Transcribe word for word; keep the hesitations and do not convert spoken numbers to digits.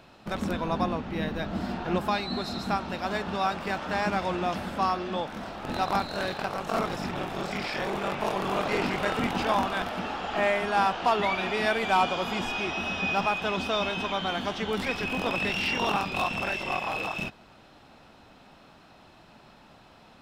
Con la palla al piede e lo fa in questo istante cadendo anche a terra col fallo da parte del Catanzaro che si nervosisce un po' con il numero dieci Petriccione e il pallone viene ridato con fischi da parte dello stadio Renzo Palmera. Calcio di punizione c'è tutto perché scivolando ha preso la palla.